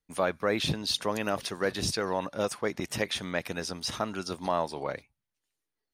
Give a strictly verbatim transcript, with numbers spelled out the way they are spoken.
vibrations strong enough to register on earthquake detection mechanisms hundreds of miles away.